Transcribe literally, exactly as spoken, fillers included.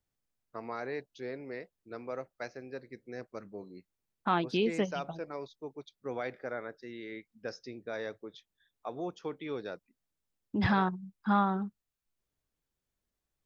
हमारे ट्रेन में number of passenger कितने हैं पर बोगी, हाँ ये उसके सही हिसाब बात। से ना उसको कुछ प्रोवाइड कराना चाहिए, एक डस्टिंग का या कुछ। अब वो छोटी हो जाती है ना। हाँ हाँ